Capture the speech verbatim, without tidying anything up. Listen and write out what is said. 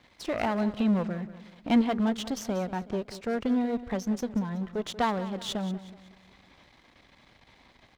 Mister Allen came over, and had much to say about the extraordinary presence of mind which Dolly had shown.